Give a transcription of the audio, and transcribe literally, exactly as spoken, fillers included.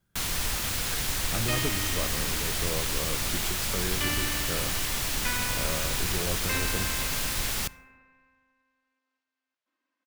A byla to výzva, no, bylo to při představě, že bych uh, udělal tenhle ten